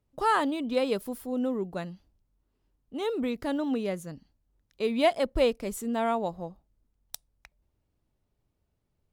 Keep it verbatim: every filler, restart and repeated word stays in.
Kwa a ne dua yɛ fufuw no reguan. Ne mbirika no mu yɛ dzen. Ewia epuei kɛse no ara wɔ hɔ.